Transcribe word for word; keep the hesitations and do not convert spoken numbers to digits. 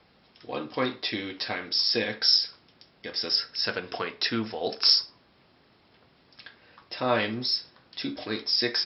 one point two times six gives us seven point two volts, times two point six